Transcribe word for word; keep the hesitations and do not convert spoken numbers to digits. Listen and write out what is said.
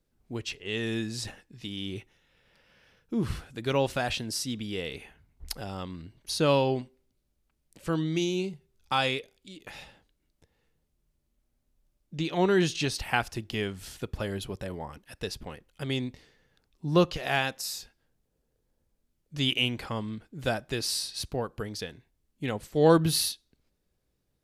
which is the oof, the good old-fashioned C B A. Um, so for me, I the owners just have to give the players what they want at this point. I mean, look at the income that this sport brings in. You know, Forbes